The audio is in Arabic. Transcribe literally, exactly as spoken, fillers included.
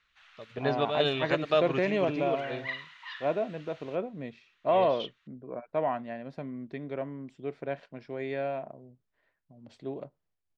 طب بالنسبه آه بقى عايز حاجة للغدا بقى، للفطار تاني بروتين بروتين ولا ايه؟ ولا غدا؟ نبدأ في الغدا ماشي. اه ماشي. طبعا يعني مثلا مئتين جرام صدور فراخ مشوية او او مسلوقة.